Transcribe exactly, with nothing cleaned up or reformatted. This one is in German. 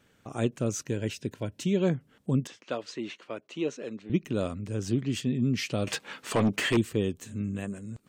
altersgerechte Quartiere. Und darf sich Quartiersentwickler der südlichen Innenstadt von Krefeld nennen.